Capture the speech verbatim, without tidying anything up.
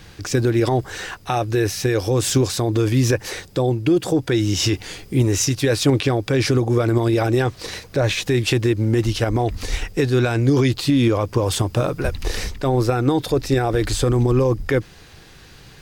L'accès de l'Iran à de ses ressources en devises dans d'autres pays. Une situation qui empêche le gouvernement iranien d'acheter des médicaments et de la nourriture pour son peuple. Dans un entretien avec son homologue